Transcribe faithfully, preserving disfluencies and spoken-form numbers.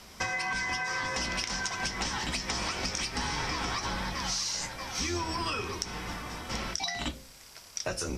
You lose. That's a